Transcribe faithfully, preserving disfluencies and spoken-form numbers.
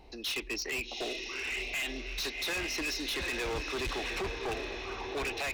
citizenship is equal, and to turn citizenship into a political football or to take